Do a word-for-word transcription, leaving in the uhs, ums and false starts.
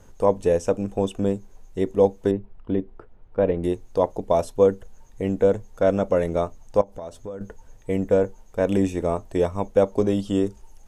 तो आप जैसे अपने फ़ोन में ऐप लॉक पे क्लिक करेंगे तो आपको पासवर्ड इंटर करना पड़ेगा। तो आप पासवर्ड इंटर कर लीजिएगा। तो यहाँ पे आपको देखिए